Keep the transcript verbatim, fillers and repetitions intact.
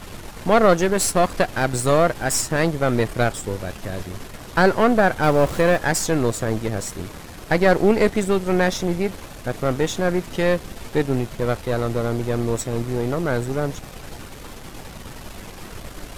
ما راجع به ساخت ابزار از سنگ و مفرق صحبت کردیم. الان در اواخر عصر نوسنگی هستیم. اگر اون اپیزود رو نشنیدید حتما بشنوید که بدونید که وقتی الان دارم میگم نوسنگی و اینا منظورم